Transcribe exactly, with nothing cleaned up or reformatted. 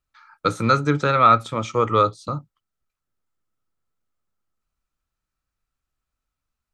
بس الناس دي بتهيألي ما عادش مشهورة دلوقتي، صح؟